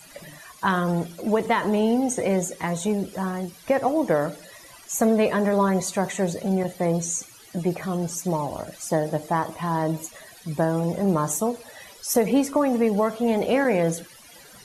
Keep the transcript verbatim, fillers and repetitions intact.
Um, what that means is as you uh, get older, some of the underlying structures in your face become smaller. So the fat pads, bone, and muscle. So he's going to be working in areas